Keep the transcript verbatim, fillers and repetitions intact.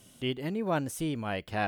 Did anyone see my cat?